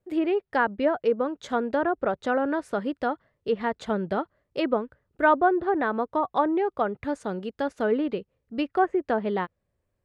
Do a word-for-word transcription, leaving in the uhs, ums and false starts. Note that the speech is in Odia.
ଧୀରେ କାବ୍ୟ ଏବଂ ଛନ୍ଦର ପ୍ରଚଳନ ସହିତ ଏହା ଛନ୍ଦ ଏବଂ ପ୍ରବନ୍ଧ ନାମକ ଅନ୍ୟ କଣ୍ଠ ସଙ୍ଗୀତ ଶୈଳୀରେ ବିକଶିତ ହେଲା ।